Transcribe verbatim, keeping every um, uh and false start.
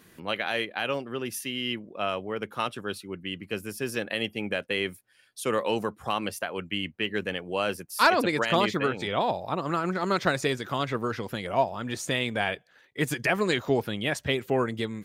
Like, I, I don't really see uh, where the controversy would be, because this isn't anything that they've sort of overpromised that would be bigger than it was. It's I don't it's think it's controversy at all. I don't, I'm not I'm not trying to say it's a controversial thing at all. I'm just saying that it's definitely a cool thing. Yes, pay it forward and give them